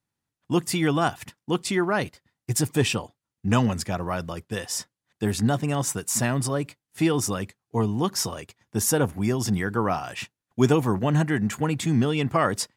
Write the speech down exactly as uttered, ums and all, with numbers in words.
Look to your left. Look to your right. It's official. No one's got a ride like this. There's nothing else that sounds like, feels like, or looks like the set of wheels in your garage. With over one hundred twenty-two million parts,